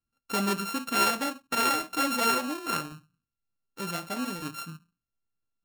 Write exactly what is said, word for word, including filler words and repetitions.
foi modificada para causar algum mal. Exatamente.